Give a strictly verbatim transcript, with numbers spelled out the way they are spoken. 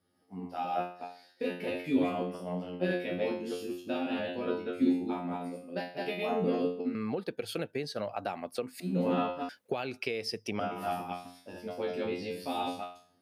puntata. Perché più Amazon? Perché voglio sfruttare ancora di più Amazon? Beh, perché quando mh, molte persone pensano ad Amazon fino a qualche settimana fa, fino a qualche mese fa,